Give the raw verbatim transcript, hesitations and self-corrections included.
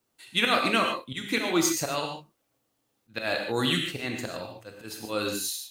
You know, you know, you can always tell that or you can tell that this was